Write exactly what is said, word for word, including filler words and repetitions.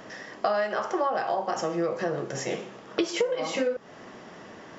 uh and after a while like all parts of Europe kind of look the same. It's true, it's true.